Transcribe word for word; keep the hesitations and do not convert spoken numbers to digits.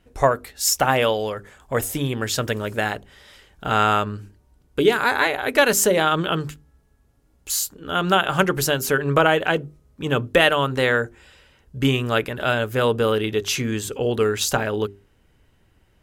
park style or, or theme or something like that. Um, but yeah, I, I gotta say I'm I'm I'm not one hundred percent certain, but I I you know bet on there being like an uh, availability to choose older style look.